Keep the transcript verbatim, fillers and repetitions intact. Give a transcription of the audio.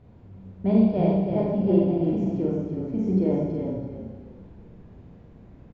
Manicare, cutting edge and Physiogel.